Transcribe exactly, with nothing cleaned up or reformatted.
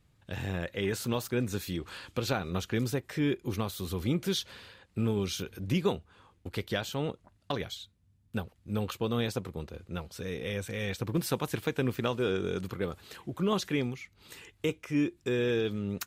É esse o nosso grande desafio. Para já, nós queremos é que os nossos ouvintes nos digam o que é que acham. Aliás, não, não respondam a esta pergunta. Não, esta pergunta só pode ser feita no final de, do programa. O que nós queremos é que uh,